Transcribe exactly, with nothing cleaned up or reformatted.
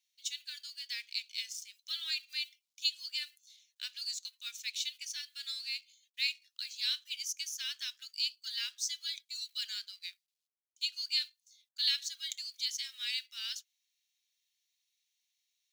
Mention कर दोगे that it is simple ointment, ठीक हो गया। आप लोग इसको परफेक्शन के साथ बनाओगे, राइट, और या फिर इसके साथ आप लोग एक कोलैप्सिबल ट्यूब बना दोगे, ठीक हो गया। कोलैप्सिबल ट्यूब जैसे हमारे पास